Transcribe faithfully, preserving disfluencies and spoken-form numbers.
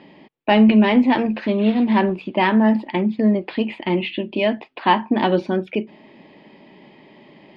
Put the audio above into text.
Beim gemeinsamen Trainieren haben sie damals einzelne Tricks einstudiert, traten aber sonst getrennt auf.